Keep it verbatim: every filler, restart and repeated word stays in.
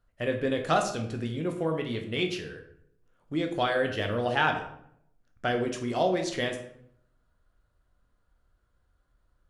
and have been accustomed to the uniformity of nature, we acquire a general habit, by which we always trans-